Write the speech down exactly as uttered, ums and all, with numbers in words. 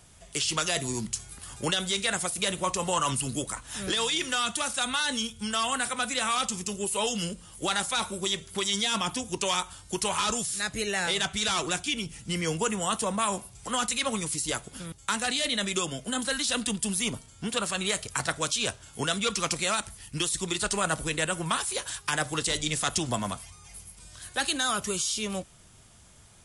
heshima gani huyu mtu? Unamjengea nafasi gani kwa watu ambao wanamzunguka? Mm. Leo hii mnawatoa thamani, mnaona kama vile hawa watu vitunguu saumu wanafaa kwenye kwenye nyama tu kutoa kutoa harufu na pilau. E, na pilau, lakini ni miongoni mwa watu ambao unawategemea kwenye ofisi yako. Mm. Angalieni na midomo. Unamdhalilisha mtu mtu mzima. Mtu ana familia yake, atakuachia. Unamjua mtu katokea wapi? Ndio siku mbili tatu bwana anapokuendea ndangu mafia, anakuletea jini Fatumba mama. Lakini nao watu heshimu.